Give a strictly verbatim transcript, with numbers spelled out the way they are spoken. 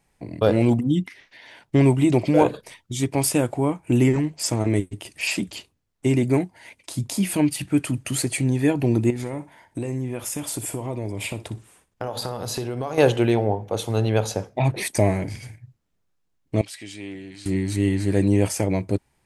On, Ouais, on oublie, on oublie. Donc moi, ouais, j'ai pensé à quoi? Léon, c'est un mec chic, élégant, qui kiffe un petit peu tout, tout cet univers. Donc déjà, l'anniversaire se fera dans un château. alors c'est un- c'est le mariage de Léon, hein, pas son anniversaire. Ah putain, non, parce que j'ai j'ai j'ai j'ai l'anniversaire d'un pote.